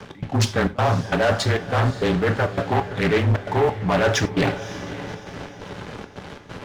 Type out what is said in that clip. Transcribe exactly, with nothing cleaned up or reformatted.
ikusten da baratzeetan elbetatako ereinako baratxuria.